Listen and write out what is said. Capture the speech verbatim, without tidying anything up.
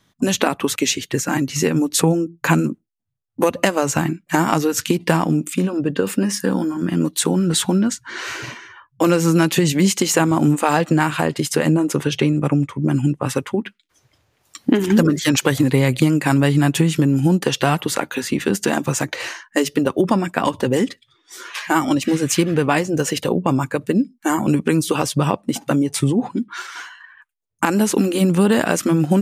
eine Statusgeschichte sein. Diese Emotion kann whatever sein. Ja, also es geht da um viel um Bedürfnisse und um Emotionen des Hundes. Und es ist natürlich wichtig, sagen wir, um Verhalten nachhaltig zu ändern, zu verstehen, warum tut mein Hund, was er tut. Mhm. Damit ich entsprechend reagieren kann, weil ich natürlich mit einem Hund, der statusaggressiv ist, der einfach sagt, ich bin der Obermacker auf der Welt, ja, und ich muss jetzt jedem beweisen, dass ich der Obermacker bin, ja, und übrigens, du hast überhaupt nicht bei mir zu suchen, anders umgehen würde, als mit einem Hund,